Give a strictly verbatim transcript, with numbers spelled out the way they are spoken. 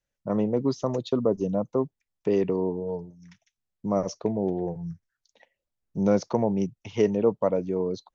A mí me gusta mucho el vallenato, pero más como, no es como mi género para yo escuchar